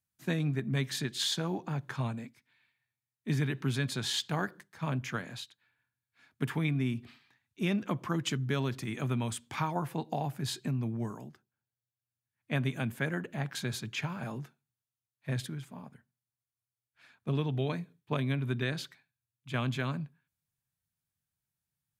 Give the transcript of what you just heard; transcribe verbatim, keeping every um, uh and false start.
thing that makes it so iconic is that it presents a stark contrast between the inapproachability of the most powerful office in the world and the unfettered access a child has to his father. The little boy playing under the desk, John John,